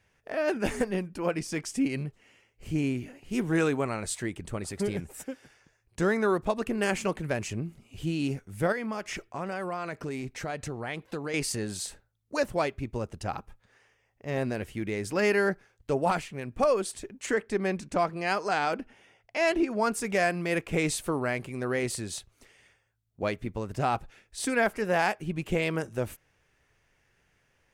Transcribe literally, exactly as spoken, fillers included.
And then in twenty sixteen, he he really went on a streak in twenty sixteen. During the Republican National Convention, he very much unironically tried to rank the races with white people at the top. And then a few days later, the Washington Post tricked him into talking out loud, and he once again made a case for ranking the races. White people at the top. Soon after that, he became the